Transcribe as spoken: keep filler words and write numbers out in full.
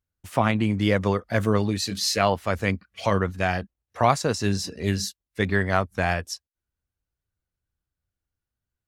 finding the ever, ever elusive self, I think part of that process is, is figuring out that